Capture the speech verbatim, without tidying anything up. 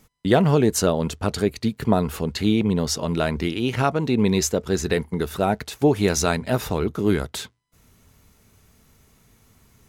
Jan Hollitzer und Patrick Diekmann von t Online punkt de haben den Ministerpräsidenten gefragt, woher sein Erfolg rührt.